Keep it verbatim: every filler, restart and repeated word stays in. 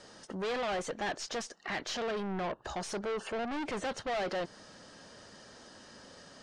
realise that that's just actually not possible for me, because that's why I don't